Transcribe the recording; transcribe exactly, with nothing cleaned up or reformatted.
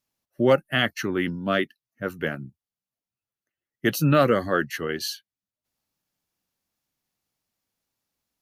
what actually might have been. It's not a hard choice.